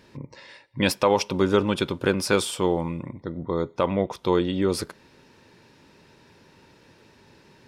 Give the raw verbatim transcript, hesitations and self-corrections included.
Вместо того, чтобы вернуть эту принцессу как бы тому, кто ее